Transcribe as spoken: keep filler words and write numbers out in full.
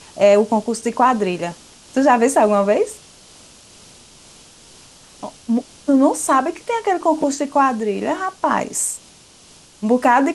É o concurso de quadrilha. Tu já viu isso alguma vez? Tu não sabe que tem aquele concurso de quadrilha, rapaz? Um bocado de